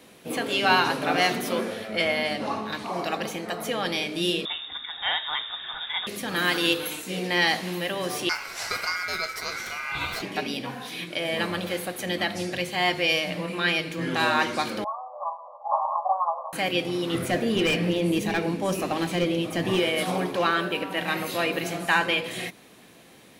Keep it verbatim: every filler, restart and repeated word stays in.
L'iniziativa attraverso eh, appunto la presentazione di tradizionali in numerosi cittadino. Eh, la manifestazione Terni in Presepe ormai è giunta al quarto serie di iniziative, quindi sarà composta da una serie di iniziative molto ampie che verranno poi presentate